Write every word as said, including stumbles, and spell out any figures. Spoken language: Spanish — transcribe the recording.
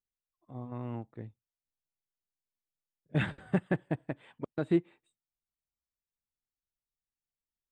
Ah, ok. Bueno, sí,